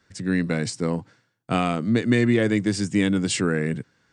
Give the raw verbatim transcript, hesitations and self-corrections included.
to Green Bay still. Uh, m- maybe I think this is the end of the charade.